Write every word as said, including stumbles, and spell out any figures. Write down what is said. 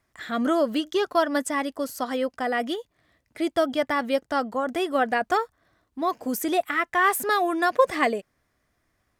हाम्रो विज्ञ कर्मचारीको सहयोगका लागि कृतज्ञता व्यक्त गर्दै गर्दा त म खुसीले आकाशमा उड्न पो थालेँ।